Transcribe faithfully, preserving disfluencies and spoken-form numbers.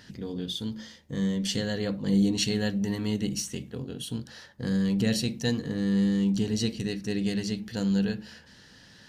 istekli oluyorsun. Bir şeyler yapmaya, yeni şeyler denemeye de istekli oluyorsun. Gerçekten gelecek hedefleri, gelecek planları